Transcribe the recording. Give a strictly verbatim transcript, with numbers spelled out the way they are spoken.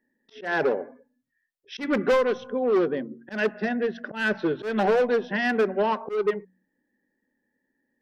shadow. She would go to school with him and attend his classes and hold his hand and walk with him.